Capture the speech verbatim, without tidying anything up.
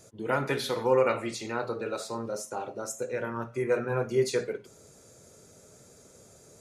Durante il sorvolo ravvicinato della sonda Stardust erano attive almeno dieci aperture.